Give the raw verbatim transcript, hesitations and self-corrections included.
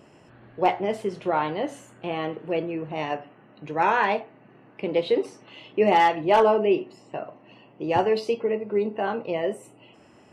Wetness is dryness, and when you have dry conditions, you have yellow leaves. So the other secret of the green thumb is